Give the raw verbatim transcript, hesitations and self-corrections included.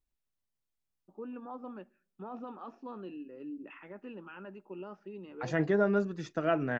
كل معظم معظم اصلا ال- الحاجات اللي معانا دي كلها صين يا عشان باشا. كده الناس بتشتغلنا